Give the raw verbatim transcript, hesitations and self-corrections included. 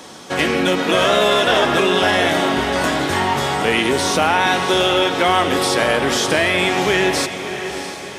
In the blood of the Lamb, lay aside the garments that are stained with sin.